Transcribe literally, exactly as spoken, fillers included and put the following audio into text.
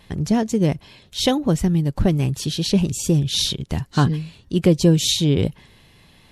你知道这个生活上面的困难其实是很现实的哈，一个就是